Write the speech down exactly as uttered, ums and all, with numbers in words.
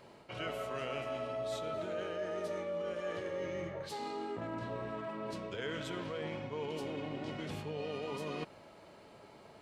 Difference a day makes. There's a rainbow before.